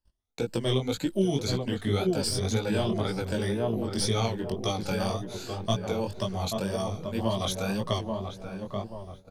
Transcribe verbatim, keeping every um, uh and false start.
että meillä on myöskin uutiset nykyään tässä. Siellä Jalmari veteli uutisia Haukiputaalta ja Atte Ohtamaasta ja Nivalasta ja joka